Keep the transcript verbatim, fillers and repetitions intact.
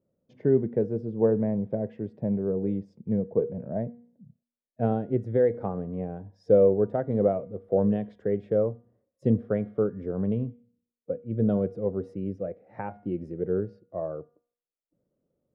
It's true because this is where manufacturers tend to release new equipment, right? Uh, it's very common, yeah. So we're talking about the Formnext trade show. It's in Frankfurt, Germany, but even though it's overseas, like half the exhibitors are